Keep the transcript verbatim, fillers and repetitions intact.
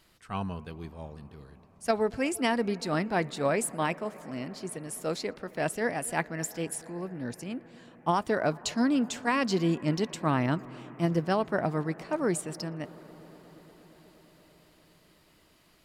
trauma that we've all endured. So we're pleased now to be joined by Joyce Michael Flynn. She's an associate professor at Sacramento State School of Nursing, author of Turning Tragedy into Triumph, and developer of a recovery system that